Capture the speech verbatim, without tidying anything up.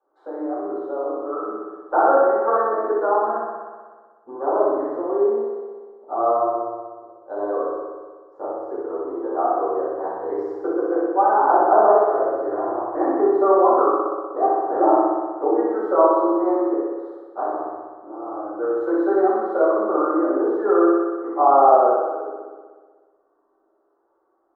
Say no to seven thirty. Tyler, do you try and make it down there? Not usually. Um, and I know that sounds stupid of me to not go get pancakes. Why not? I, I like trying this year, I don't know. Pancakes are wonderful. Yeah, they yeah. are. Go get yourself some pancakes. I know. Uh, they're six a.m. to seven thirty, and this year, uh,